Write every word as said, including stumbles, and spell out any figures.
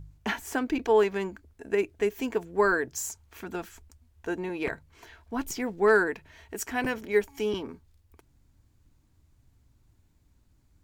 some people even, they, they think of words for the the new year. What's your word? It's kind of your theme.